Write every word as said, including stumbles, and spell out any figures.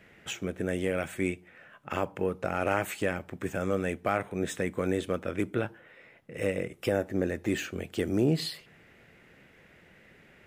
με την Αγία Γραφή από τα ράφια που πιθανόν να υπάρχουν στα εικονίσματα δίπλα ε, και να τη μελετήσουμε κι εμείς.